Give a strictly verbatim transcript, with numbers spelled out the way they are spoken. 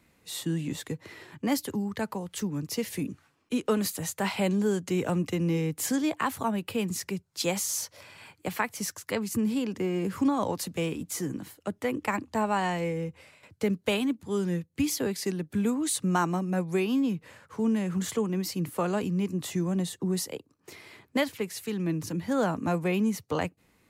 sydjyske. Næste uge, der går turen til Fyn. I onsdags, der handlede det om den øh, tidlige afroamerikanske jazz. Ja, faktisk skal vi sådan helt øh, hundrede år tilbage i tiden. Og dengang, der var øh, den banebrydende biseksuelle blues Mama Ma Rainey, hun, øh, hun slog nemlig sine folder i nitten tyvernes U S A. Netflix-filmen, som hedder Ma Rainey's Black